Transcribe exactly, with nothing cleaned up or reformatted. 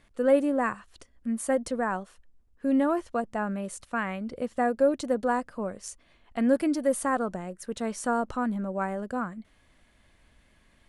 The lady laughed, and said to Ralph, "Who knoweth what thou mayst find, if thou go to the Black Horse, and look into the saddle-bags which I saw upon him a while agone?"